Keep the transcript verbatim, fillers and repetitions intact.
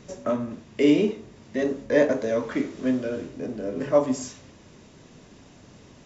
um A then then attack your creep when the when the health is